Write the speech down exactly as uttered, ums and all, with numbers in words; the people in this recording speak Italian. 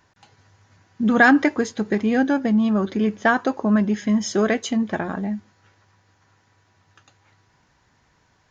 Durante questo periodo veniva utilizzato come difensore centrale.